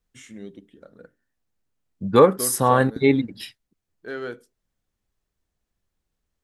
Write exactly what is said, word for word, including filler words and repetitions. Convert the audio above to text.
düşünüyorduk yani. Dört Dört saniye. saniyelik. Evet.